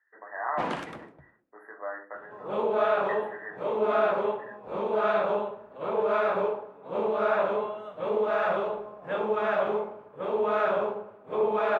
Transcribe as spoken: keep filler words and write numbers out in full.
sistema real, você vai fazer